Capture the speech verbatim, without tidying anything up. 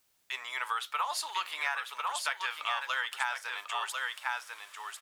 in universe, but also looking universe, at it from the perspective of Larry Kasdan and George Larry Kasdan and George